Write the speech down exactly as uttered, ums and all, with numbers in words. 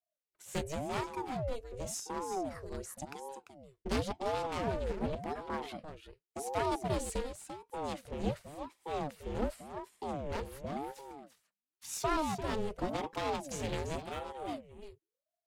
с одинаковыми веселыми хвостиками. Даже имена у них были похожи. Звали крысец Ниф-Ниф, Нуф-Нуф и Наф-Наф. Все это они кувыркались в зеленой траве